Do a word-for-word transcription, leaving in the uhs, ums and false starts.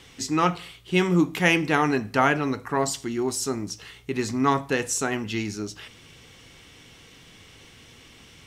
It's not him who came down and died on the cross for your sins. It is not that same Jesus.